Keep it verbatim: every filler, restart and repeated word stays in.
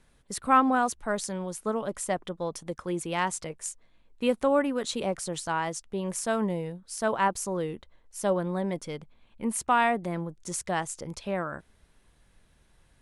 As Cromwell's person was little acceptable to the ecclesiastics, the authority which he exercised, being so new, so absolute, so unlimited, inspired them with disgust and terror.